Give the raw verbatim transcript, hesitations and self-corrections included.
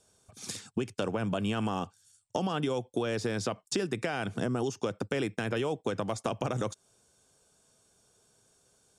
Victor Wembanyama omaan joukkueeseensa. Siltikään emme usko, että pelit näitä joukkueita vastaan paradoksaalisesti